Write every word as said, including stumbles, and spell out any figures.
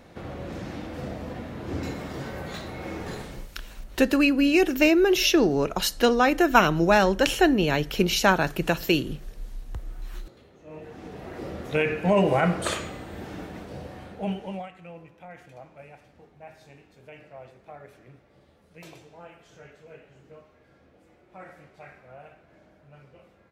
Dydw i wir ddim yn siŵr os dylai dy fam weld y lluniau cyn siarad gyda thi. The glow lamps, unlike an ordinary paraffin lamp where you have to put meths in it to vaporise the paraffin, these light straight away because we've got a paraffin tank there and then we've got